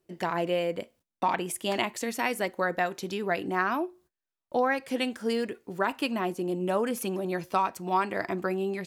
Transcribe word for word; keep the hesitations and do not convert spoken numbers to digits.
guided body scan exercise like we're about to do right now. Or it could include recognizing and noticing when your thoughts wander and bringing your